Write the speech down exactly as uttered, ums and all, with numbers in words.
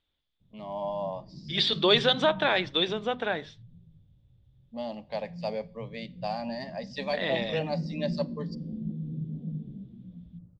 Nossa. Isso dois anos atrás, dois anos atrás. Mano, o cara que sabe aproveitar, né? Aí você vai é... comprando assim nessa porção.